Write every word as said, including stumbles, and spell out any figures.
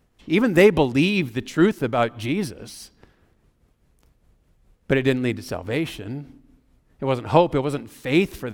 Even they believed the truth about Jesus, but it didn't lead to salvation. It wasn't hope, it wasn't faith for